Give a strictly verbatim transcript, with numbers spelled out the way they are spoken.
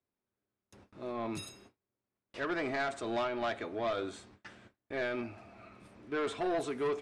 Um, everything has to line like it was, and there's holes that go